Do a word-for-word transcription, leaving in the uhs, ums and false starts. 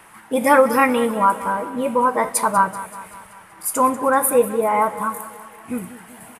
इधर उधर नहीं हुआ था, ये बहुत अच्छा बात है। स्टोन पूरा सेफली आया था।